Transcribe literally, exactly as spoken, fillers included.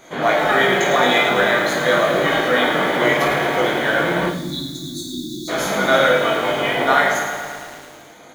Like three to twenty-eight grams, scale up two to three weight, put it here. Just another nice